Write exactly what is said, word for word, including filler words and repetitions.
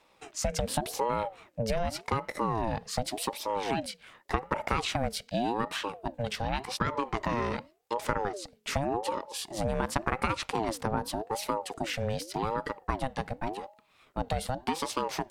с этим, собственно, делать, как э, с этим, собственно, жить, как прокачивать, и вообще вот на человека падает такая информация. Что ему делать? Заниматься прокачкой или оставаться вот на своем текущем месте, или оно как пойдет, так и пойдет. Вот, то есть вот ты со своим шутером